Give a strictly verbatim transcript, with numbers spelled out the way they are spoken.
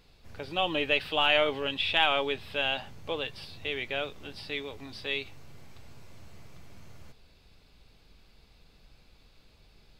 Because normally they fly over and shower with uh, bullets. Here we go, let's see what we can see.